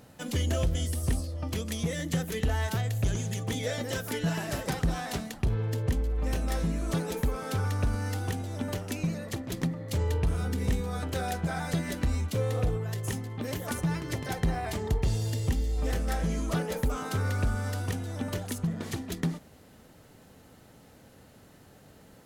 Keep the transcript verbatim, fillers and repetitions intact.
Be novice, you be angel for life. Yeah, you be be angel for life. Girl, now you are the fire. Mommy, what a carry me go right. Make us time make a die. Girl, now you are the fire.